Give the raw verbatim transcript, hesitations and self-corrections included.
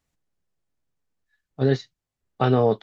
私、あの、